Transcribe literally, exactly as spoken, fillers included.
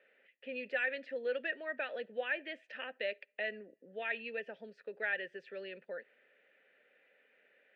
Can you dive into a little bit more about like why this topic and why you as a homeschool grad is this really important?